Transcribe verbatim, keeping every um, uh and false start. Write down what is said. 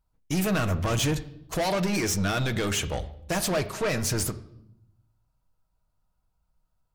Even on a budget, quality is non-negotiable. That's why Quince has the